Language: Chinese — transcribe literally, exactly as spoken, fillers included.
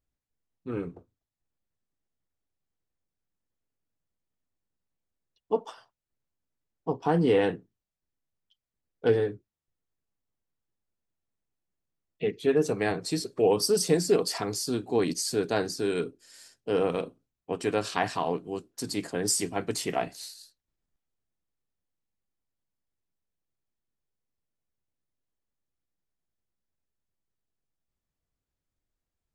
嗯，哦攀哦攀岩，呃，也觉得怎么样？其实我之前是有尝试过一次，但是呃，我觉得还好，我自己可能喜欢不起来。